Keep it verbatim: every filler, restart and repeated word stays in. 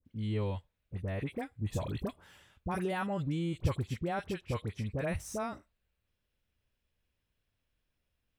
io ed Erika, di solito, parliamo di ciò che ci piace, ciò che ci interessa,